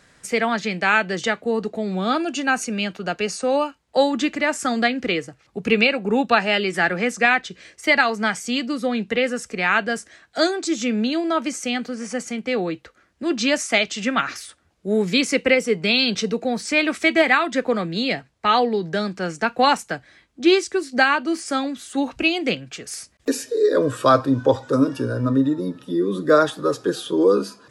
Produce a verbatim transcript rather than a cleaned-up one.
Serão agendadas de acordo com o ano de nascimento da pessoa ou de criação da empresa. O primeiro grupo a realizar o resgate será os nascidos ou empresas criadas antes de mil novecentos e sessenta e oito, no dia sete de março. O vice-presidente do Conselho Federal de Economia, Paulo Dantas da Costa, diz que os dados são surpreendentes. Esse é um fato importante, né, na medida em que os gastos das pessoas